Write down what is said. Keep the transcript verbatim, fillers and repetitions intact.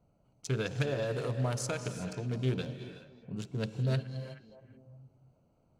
to the head of my second one. So let me do that. I'm just gonna connect